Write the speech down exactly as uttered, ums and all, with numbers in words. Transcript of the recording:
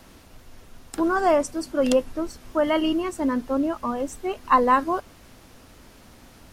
Uno de estos proyectos fue la línea San Antonio Oeste a Lago